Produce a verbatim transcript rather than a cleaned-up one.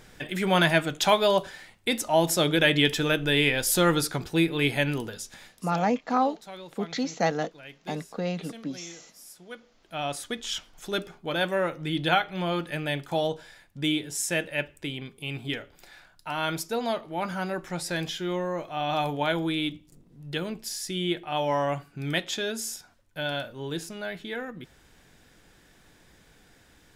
If you want to have a toggle, it's also a good idea to let the uh, service completely handle this. Malai cow, putri salad, like and kueh lupis. Uh, switch, flip, whatever, the dark mode, and then call the set app theme in here. I'm still not one hundred percent sure uh, why we don't see our matches uh, listener here.